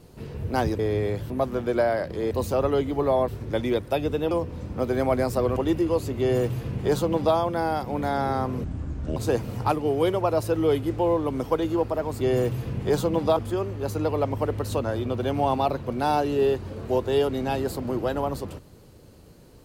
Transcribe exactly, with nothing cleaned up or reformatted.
Nadie. Eh, más desde la, eh, entonces ahora los equipos, lo, la libertad que tenemos, no tenemos alianza con los políticos, así que eso nos da una, una no sé, algo bueno para hacer los equipos, los mejores equipos para conseguir. Eso nos da opción de hacerlo con las mejores personas y no tenemos amarres con nadie, boteo ni nadie, eso es muy bueno para nosotros.